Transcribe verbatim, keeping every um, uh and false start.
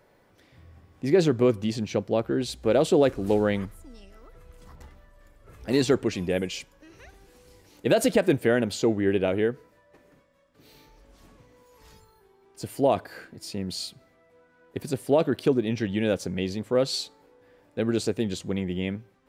These guys are both decent jump blockers, but I also like lowering... I need to start pushing damage. If that's a Captain Farron, I'm so weirded out here. It's a Flock, it seems. If it's a Flock or killed an injured unit, that's amazing for us. Then we're just, I think, just winning the game.